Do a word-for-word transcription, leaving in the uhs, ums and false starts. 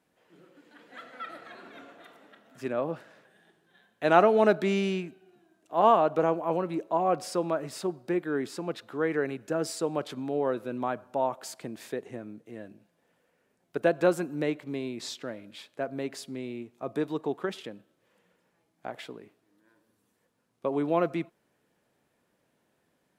You know? And I don't want to be odd, but I, I want to be odd so much. He's so bigger, he's so much greater, and he does so much more than my box can fit him in. But that doesn't make me strange. That makes me a biblical Christian, actually. But we want to be